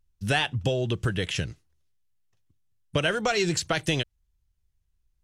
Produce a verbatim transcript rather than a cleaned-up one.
that bold a prediction. But everybody is expecting